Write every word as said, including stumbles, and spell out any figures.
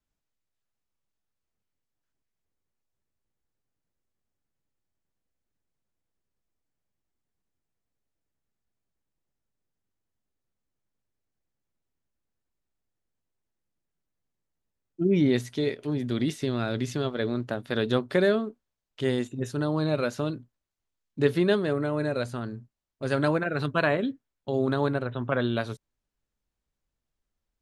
Uy, es que, uy, durísima, durísima pregunta, pero yo creo que si es una buena razón, defíname una buena razón. O sea, ¿una buena razón para él o una buena razón para la sociedad?